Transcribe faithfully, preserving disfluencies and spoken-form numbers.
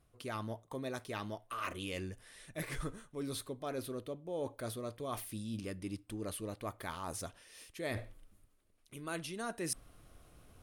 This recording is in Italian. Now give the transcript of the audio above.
chiamo, come la chiamo? Ariel. Ecco, voglio scopare sulla tua bocca, sulla tua figlia, addirittura sulla tua casa. Cioè, immaginate